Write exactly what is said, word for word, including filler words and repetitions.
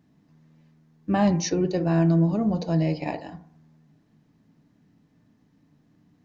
من شروط برنامه‌ها رو مطالعه کردم.